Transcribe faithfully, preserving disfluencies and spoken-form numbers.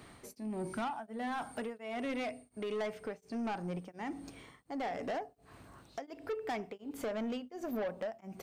Question നോക്കുക. അതിൽ ഒരു വേറൊരു ഡെയിലി ലൈഫ് ക്വസ്റ്റ്യൻ പറഞ്ഞിരിക്കുന്നത്, അതായത് a liquid contains seven liters of water and